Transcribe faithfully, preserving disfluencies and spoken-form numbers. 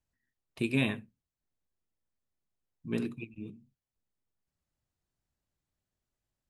ठीक है। बिल्कुल।